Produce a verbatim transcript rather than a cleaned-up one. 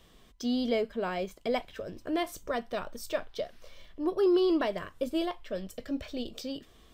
delocalized electrons, and they're spread throughout the structure. And what we mean by that is the electrons are completely